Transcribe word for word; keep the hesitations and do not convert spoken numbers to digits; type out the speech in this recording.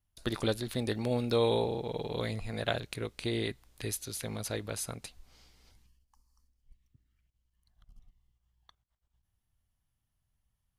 películas del fin del mundo o en general, creo que de estos temas hay bastante.